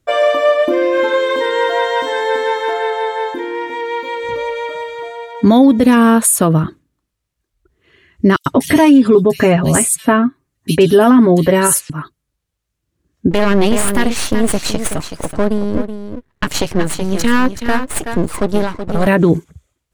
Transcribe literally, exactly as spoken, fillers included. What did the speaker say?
Moudrá sova. Na okraji hlubokého lesa bydlela moudrá sova. Byla nejstarší ze všech sov v okolí a všechna zvířátka si k ní chodila pro radu.